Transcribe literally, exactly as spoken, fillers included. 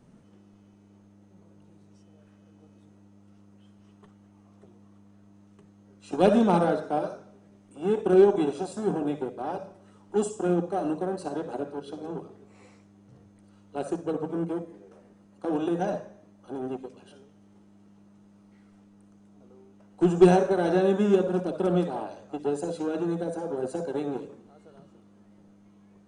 शिवाजी महाराज का ये प्रयोग यशस्वी होने के बाद उस प्रयोग का अनुकरण सारे भारतवर्ष में हुआ। लासित बरफुकन के का उल्लेख है आनंद जी के भाषण। कुछ बिहार के राजा ने भी अपने पत्र में कहा है कि जैसा शिवाजी ने कहा साहब वैसा करेंगे।